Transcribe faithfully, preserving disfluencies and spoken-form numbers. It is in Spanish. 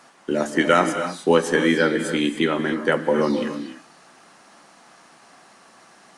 La ciudad fue cedida definitivamente a Polonia.